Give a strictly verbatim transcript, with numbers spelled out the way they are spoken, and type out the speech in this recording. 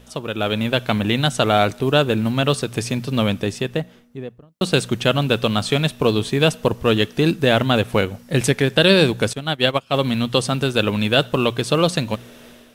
sobre la avenida Camelinas a la altura del número setecientos noventa y siete y de pronto se escucharon detonaciones producidas por proyectil de arma de fuego. El secretario de Educación había bajado minutos antes de la unidad, por lo que solo se encontró